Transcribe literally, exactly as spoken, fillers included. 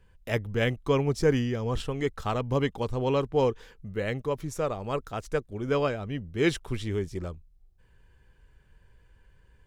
এক ব্যাঙ্ক কর্মচারী আমার সঙ্গে খারাপভাবে কথা বলার পর ব্যাঙ্ক অফিসার আমার কাজটা করে দেওয়ায় আমি বেশ খুশি হয়েছিলাম।